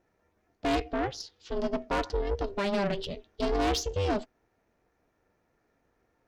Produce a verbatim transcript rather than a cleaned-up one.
Papers from the Department of Biology, University of